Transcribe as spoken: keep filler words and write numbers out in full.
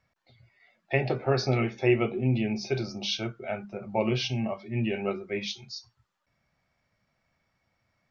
Painter personally favored Indian citizenship and the abolition of Indian reservations.